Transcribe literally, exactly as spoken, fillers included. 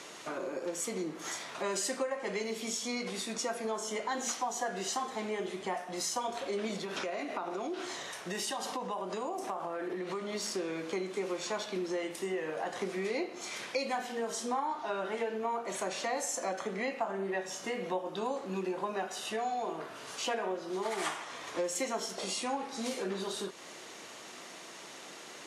euh, Céline. Euh, ce colloque a bénéficié du soutien financier indispensable du Centre Émile Durkheim, du Centre Émile Durkheim, pardon, de Sciences Po Bordeaux, par euh, le bonus euh, qualité recherche qui nous a été euh, attribué, et d'un financement euh, rayonnement S H S attribué par l'Université de Bordeaux. Nous les remercions euh, chaleureusement, euh, ces institutions qui euh, nous ont soutenus.